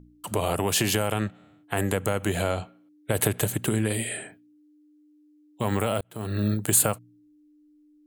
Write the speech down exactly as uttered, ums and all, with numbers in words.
كبار وشجارا عند بابها لا تلتفت إليه، وامرأة بساق